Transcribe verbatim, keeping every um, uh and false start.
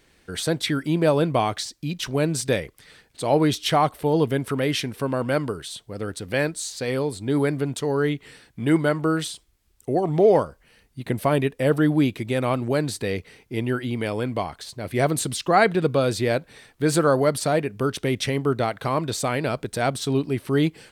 are sent to your email inbox each Wednesday. It's always chock full of information from our members, whether it's events, sales, new inventory, new members, or more. You can find it every week, again on Wednesday, in your email inbox. Now, if you haven't subscribed to The Buzz yet, visit our website at birch bay chamber dot com to sign up. It's absolutely free.